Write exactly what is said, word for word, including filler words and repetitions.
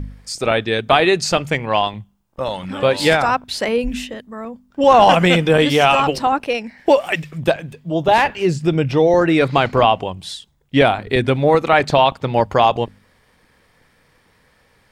that I did, but I did something wrong. Oh no! But yeah, stop saying shit, bro. Well, I mean, uh, yeah. Stop well, talking. Well, I, that, well, that is the majority of my problems. Yeah, it, the more that I talk, the more problem.